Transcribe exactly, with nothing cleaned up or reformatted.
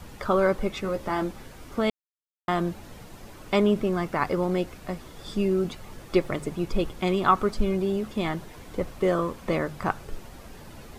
color a picture with them, play with them, anything like that. It will make a huge difference if you take any opportunity you can to fill their cup.